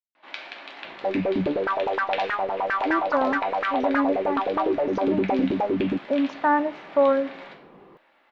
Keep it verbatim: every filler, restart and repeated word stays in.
in Spanish for